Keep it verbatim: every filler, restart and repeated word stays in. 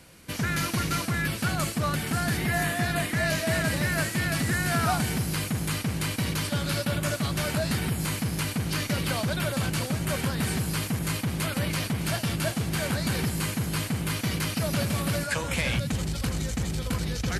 Cocaine.